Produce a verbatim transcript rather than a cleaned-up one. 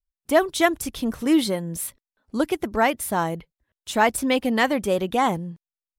Don't jump to conclusions. Look at the bright side. Try to make another date again.